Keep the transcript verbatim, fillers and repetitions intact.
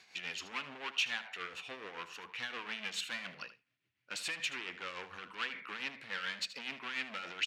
It is one more chapter of horror for Katerina's family. A century ago, her great-grandparents and grandmother